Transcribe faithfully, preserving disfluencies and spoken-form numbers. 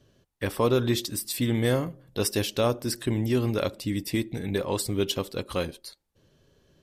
Erforderlich ist vielmehr, dass der Staat diskriminierende Aktivitäten in der Außenwirtschaft ergreift.